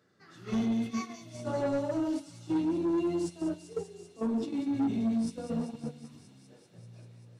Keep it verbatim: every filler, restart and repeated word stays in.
Jesus, Jesus, oh Jesus.